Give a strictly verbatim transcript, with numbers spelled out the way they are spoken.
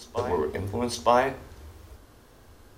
that we're influenced by.